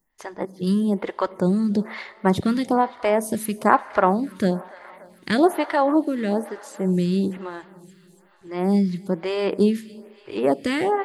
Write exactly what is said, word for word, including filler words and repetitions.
Sentadinha, tricotando, mas quando aquela peça ficar pronta, ela fica orgulhosa de si mesma, né? De poder e, e até